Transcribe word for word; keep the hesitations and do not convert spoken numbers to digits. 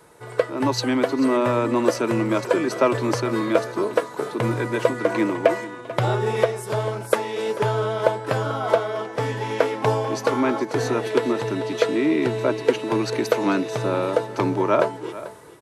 Носим името на едно населено място или старото населено място, което е днешно Драгиново. Инструментите са абсолютно автентични и това е типично български инструмент тамбура.